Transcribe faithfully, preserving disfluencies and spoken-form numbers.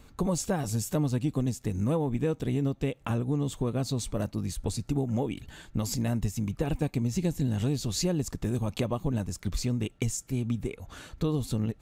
¿Cómo estás? Estamos aquí con este nuevo video trayéndote algunos juegazos para tu dispositivo móvil. No sin antes invitarte a que me sigas en las redes sociales que te dejo aquí abajo en la descripción de este video. Todos son